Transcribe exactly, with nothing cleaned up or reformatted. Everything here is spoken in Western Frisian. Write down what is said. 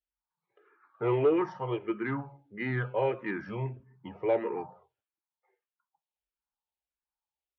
In loads fan it bedriuw gie altjiersjûn yn flammen op.